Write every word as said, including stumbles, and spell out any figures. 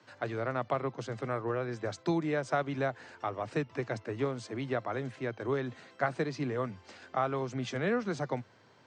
Ayudarán a párrocos en zonas rurales de Asturias, Ávila, Albacete, Castellón, Sevilla, Palencia, Teruel, Cáceres y León. A los misioneros les acompaña